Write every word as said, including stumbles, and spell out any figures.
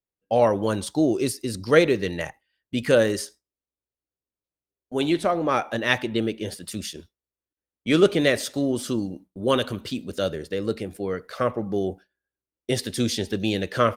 are one school. It's, it's greater than that, because when you're talking about an academic institution, you're looking at schools who want to compete with others. They're looking for comparable institutions to be in the conference